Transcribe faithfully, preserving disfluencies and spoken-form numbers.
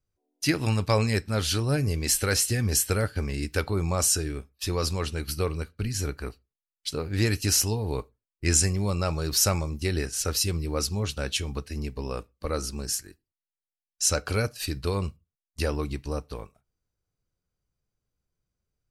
Тело наполняет нас желаниями, страстями, страхами и такой массой всевозможных вздорных призраков, что, верьте слову, из-за него нам и в самом деле совсем невозможно о чем бы то ни было поразмыслить. Сократ, Федон, диалоги Платона.